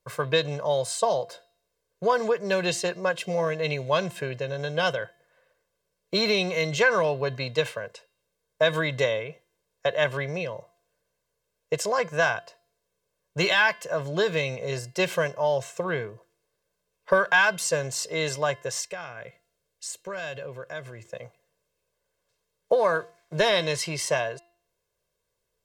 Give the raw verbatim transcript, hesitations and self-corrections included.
or forbidden all salt, one wouldn't notice it much more in any one food than in another. Eating in general would be different, every day, at every meal. It's like that. The act of living is different all through. Her absence is like the sky, spread over everything. Or then, as he says,